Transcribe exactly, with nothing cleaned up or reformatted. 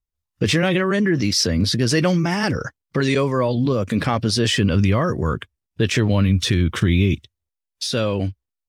But you're not going to render these things because they don't matter for the overall look and composition of the artwork that you're wanting to create. So